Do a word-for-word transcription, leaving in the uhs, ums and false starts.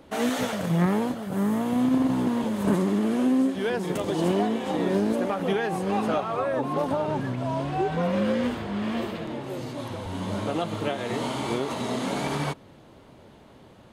Du S, non, mais c'est la marque du S, ça. Ah ouais, Dan heb ik rijden.